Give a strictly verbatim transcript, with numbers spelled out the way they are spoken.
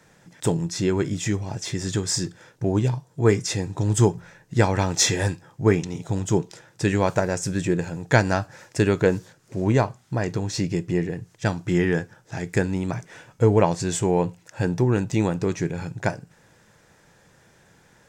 总结为一句话，其实就是不要为钱工作，要让钱为你工作。这句话大家是不是觉得很干啊？这就跟不要卖东西给别人，让别人来跟你买。而我老实说，很多人听完都觉得很干。